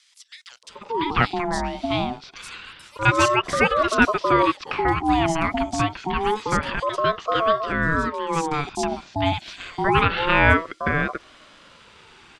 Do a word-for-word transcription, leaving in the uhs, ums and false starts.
My family Hayes. As I'm recording this episode, it's currently American Thanksgiving, so happy Thanksgiving to all of you in the, in the States. We're gonna have uh, the